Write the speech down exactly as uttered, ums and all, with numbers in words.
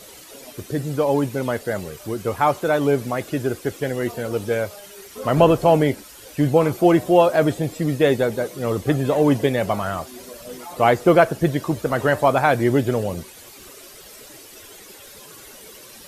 The pigeons have always been in my family. With the house that I lived, my kids are the fifth generation that lived there. My mother told me she was born in forty-four. Ever since she was there, that, that you know, the pigeons have always been there by my house. So I still got the pigeon coops that my grandfather had, the original ones.